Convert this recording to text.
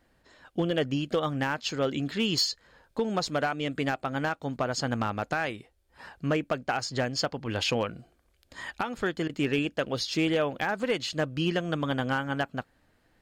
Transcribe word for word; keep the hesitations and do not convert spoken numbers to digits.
Una na dito ang natural increase, kung mas marami ang pinapanganak kumpara sa namamatay. May pagtaas dyan sa populasyon. Ang fertility rate ng Australia ang average na bilang ng mga nanganganak na